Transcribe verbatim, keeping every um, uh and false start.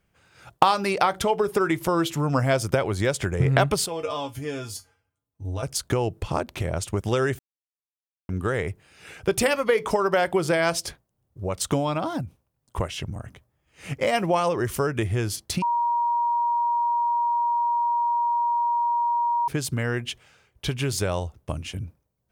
On the October thirty-first, rumor has it that was yesterday, mm-hmm. episode of his Let's Go podcast with Larry Gray, the Tampa Bay quarterback was asked, "What's going on?" Question mark. And while it referred to his team, his marriage to Gisele Bündchen.